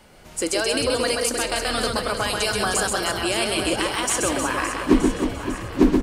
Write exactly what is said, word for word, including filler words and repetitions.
Sejauh ini belum ada kesepakatan untuk memperpanjang masa pengabdiannya di A S Roma.